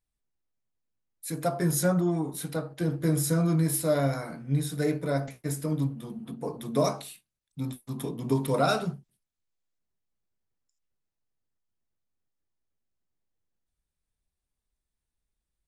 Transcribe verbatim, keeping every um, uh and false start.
Você está pensando, você tá te- pensando nessa, nisso daí para a questão do, do, do, do doc, do, do, do doutorado?